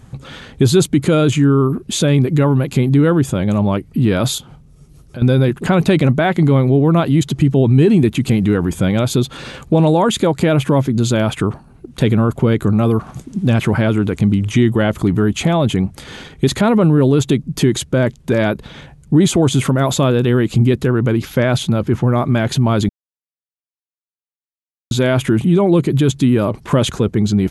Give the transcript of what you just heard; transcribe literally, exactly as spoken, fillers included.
is this because you're saying that government can't do everything? And I'm like, yes. And then they're kind of taken aback and going, well, we're not used to people admitting that you can't do everything. And I says, well, in a large-scale catastrophic disaster, take an earthquake or another natural hazard that can be geographically very challenging, it's kind of unrealistic to expect that resources from outside that area can get to everybody fast enough if we're not maximizing disasters. You don't look at just the uh, press clippings and the